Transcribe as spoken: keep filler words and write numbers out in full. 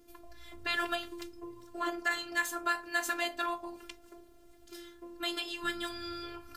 Pero may one time nasa, nasa metro ko, may naiwan yung